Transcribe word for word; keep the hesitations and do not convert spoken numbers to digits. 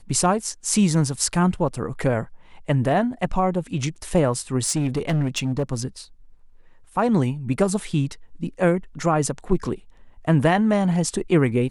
Besides, seasons of scant water occur, and then a part of Egypt fails to receive the enriching deposits. Finally, because of heat, the earth dries up quickly, and then man has to irrigate